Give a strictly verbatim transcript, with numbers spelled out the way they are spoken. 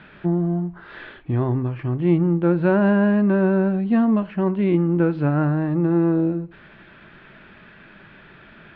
Jammer scheint in der Seine, jammer scheint in der Seine.